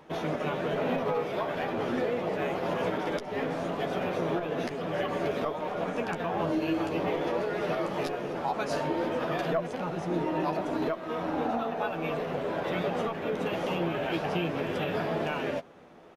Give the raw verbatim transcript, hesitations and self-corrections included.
Office. Yep. Yep. So you can swap them taking eighteen with ten, nine.